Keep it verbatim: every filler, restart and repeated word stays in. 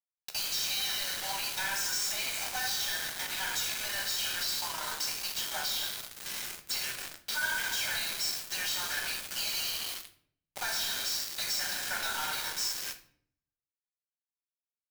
will be asked the same question and have two minutes to respond to each question. Due to time constraints, there's not going to be any questions accepted from the audience.